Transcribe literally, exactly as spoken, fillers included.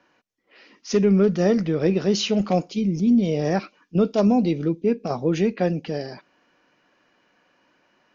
C'est le modèle de régression quantile linéaire notamment développé par Roger Kahnker.